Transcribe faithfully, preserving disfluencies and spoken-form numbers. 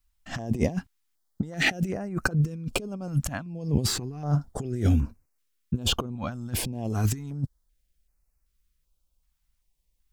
هادئة. مياه هادئة يقدم كلمة التأمل والصلاة كل يوم. نشكر مؤلفنا العظيم